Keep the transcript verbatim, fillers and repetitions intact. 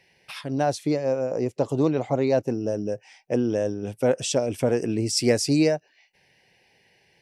الناس في يفتقدون للحريات ال ال ال الف الش الفر اللي هي السياسية.